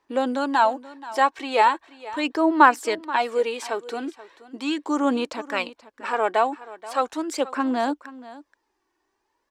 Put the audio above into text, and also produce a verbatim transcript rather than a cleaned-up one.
लन्दनाव, जाफरीआ फैगौ merchant Ivory सावथुन दि गुरुनि थाखाय भारतआव सावथुन सेबखांनो